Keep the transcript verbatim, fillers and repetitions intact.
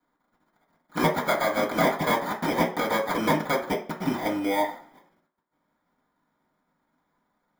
Letzterer gleichzeitig Direktor der Cemento in Hamburg.